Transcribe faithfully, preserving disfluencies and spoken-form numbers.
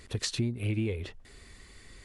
sixteen eighty-eight.